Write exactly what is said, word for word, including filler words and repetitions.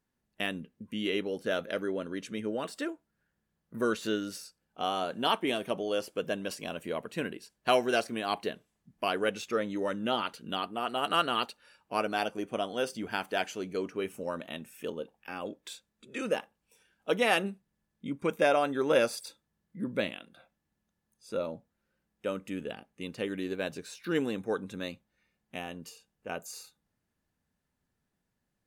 and be able to have everyone reach me who wants to, versus uh, not being on a couple lists, but then missing out on a few opportunities. However, that's going to be an opt-in. By registering, you are not, not, not, not, not, not automatically put on a list. You have to actually go to a form and fill it out to do that. Again, you put that on your list, you're banned. So don't do that. The integrity of the event is extremely important to me, and that's